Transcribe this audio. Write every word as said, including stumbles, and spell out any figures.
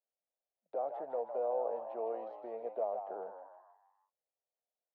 Doctor Nobel enjoys being a doctor.